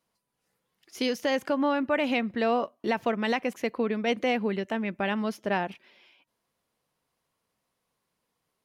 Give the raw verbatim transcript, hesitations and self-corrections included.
Sí, ¿ustedes cómo ven, por ejemplo, la forma en la que se cubre un veinte de julio también para mostrar